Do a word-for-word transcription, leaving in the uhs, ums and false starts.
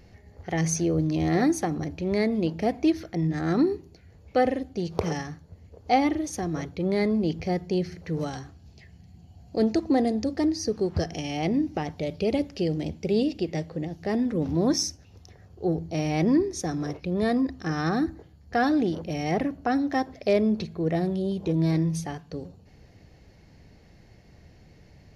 Rasionya sama dengan negatif enam per tiga. R sama dengan negatif dua. Untuk menentukan suku ke N pada deret geometri, kita gunakan rumus U N sama dengan A kali R pangkat N dikurangi dengan satu.